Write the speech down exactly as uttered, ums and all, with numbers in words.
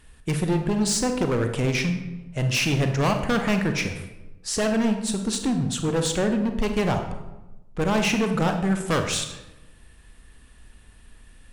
If it had been a secular occasion, and she had dropped her handkerchief, seven-eighths of the students would have started to pick it up, but I should have gotten her first.